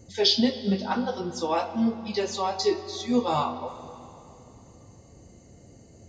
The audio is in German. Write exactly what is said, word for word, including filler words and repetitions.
verschnitten mit anderen Sorten wie der Sorte Syrah